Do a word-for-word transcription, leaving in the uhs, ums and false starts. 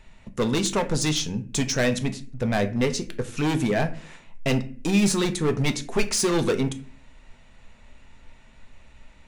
the least opposition to transmit the magnetic effluvia, and easily to admit quicksilver into